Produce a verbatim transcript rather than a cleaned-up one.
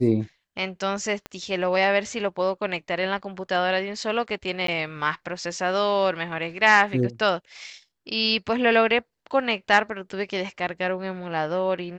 Sí, Entonces dije, lo voy a ver si lo puedo conectar en la computadora de un solo que tiene más procesador, mejores gráficos, sí. todo. Y pues lo logré conectar, pero tuve que descargar un emulador